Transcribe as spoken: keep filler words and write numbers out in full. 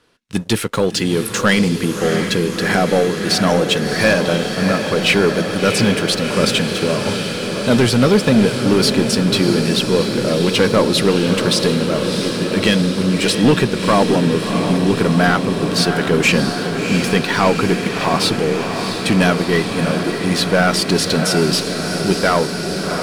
the difficulty of training people to, to have all of this knowledge in their head. I, I'm not quite sure, but that's an interesting question as well. Now, there's another thing that Lewis gets into in his book, uh, which I thought was really interesting about, again, when you just look at the problem of, you look at a map of the Pacific Ocean, and you think, how could it be possible to navigate, you know, these vast distances without